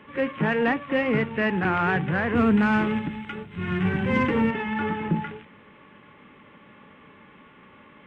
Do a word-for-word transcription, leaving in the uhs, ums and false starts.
छलक इतना धरो ना।